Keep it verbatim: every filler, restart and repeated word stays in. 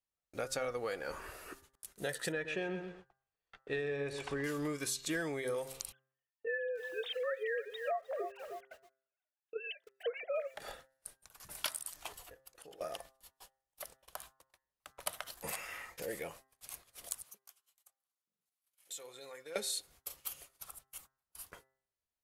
that's out of the way now. Next connection is for you to remove the steering wheel. Pull out. There you go. So it's in like this.